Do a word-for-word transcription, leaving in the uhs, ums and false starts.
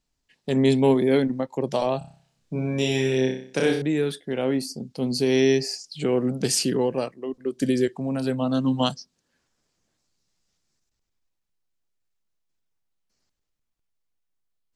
el mismo video y no me acordaba ni de tres videos que hubiera visto. Entonces yo decidí borrarlo, lo utilicé como una semana nomás.